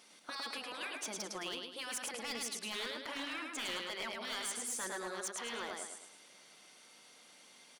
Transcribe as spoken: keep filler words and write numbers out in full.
Looking more attentively, he was convinced beyond the power of doubt that it was his son-in-law's palace.